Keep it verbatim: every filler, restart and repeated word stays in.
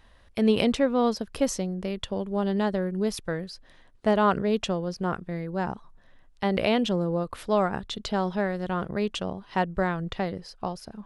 In the intervals of kissing they told one another in whispers that Aunt Rachel was not very well, and Angela woke Flora to tell her that Aunt Rachel had bronchitis also.